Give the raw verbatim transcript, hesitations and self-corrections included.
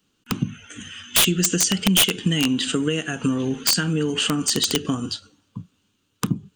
She was the second ship named for Rear Admiral Samuel Francis Dupont.